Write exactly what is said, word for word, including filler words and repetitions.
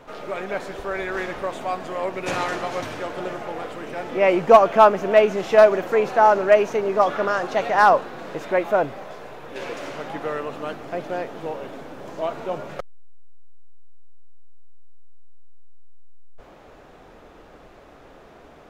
Got any message for any Arena Cross fans who are over in Harry Bobber to go to Liverpool next weekend? Yeah, you've got to come. It's an amazing show with the freestyle and the racing. You've got to come out and check it out. It's great fun. Thank you very much, mate. Thanks, mate. All right, done.